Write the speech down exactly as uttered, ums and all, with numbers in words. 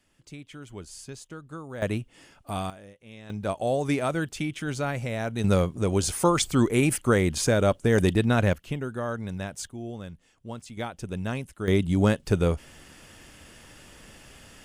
Teachers was Sister Goretti, uh, and uh, all the other teachers I had in the that was first through eighth grade set up there. They did not have kindergarten in that school, and once you got to the ninth grade, you went to the